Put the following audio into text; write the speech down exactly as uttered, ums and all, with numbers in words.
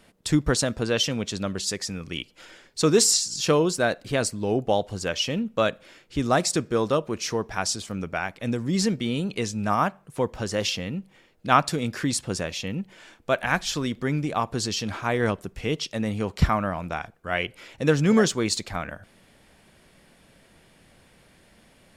two percent possession, which is number six in the league. So this shows that he has low ball possession, but he likes to build up with short passes from the back. And the reason being is not for possession, not to increase possession, but actually bring the opposition higher up the pitch, and then he'll counter on that, right? And there's numerous ways to counter.